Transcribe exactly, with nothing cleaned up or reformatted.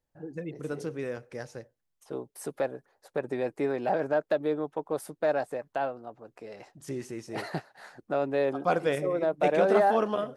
Se disfrutan sus Sí, videos, ¿qué hace? su- súper, súper divertido y la verdad también un poco súper acertado, ¿no? Porque Sí, sí, sí. donde él hizo Aparte, una ¿de qué otra parodia, forma?